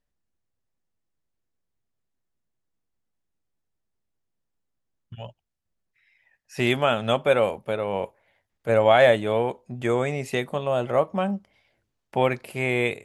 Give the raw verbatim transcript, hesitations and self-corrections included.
No. Sí, man, no, pero, pero, pero vaya, yo, yo inicié con lo del Rockman porque